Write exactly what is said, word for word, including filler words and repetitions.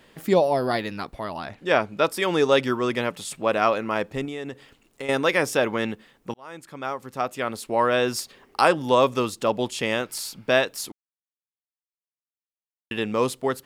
I feel all right in that parlay. Yeah, that's the only leg you're really going to have to sweat out, in my opinion. And like I said, when the lines come out for Tatiana Suarez, I love those double chance bets in most sports